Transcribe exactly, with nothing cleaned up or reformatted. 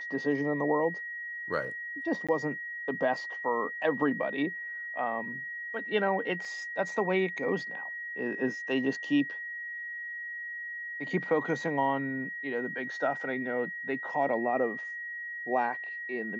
decision in the world. Right. It just wasn't the best for everybody. Um, but you know, it's that's the way it goes now. Is, is they just keep they keep focusing on, you know, the big stuff, and I know they caught a lot of black in the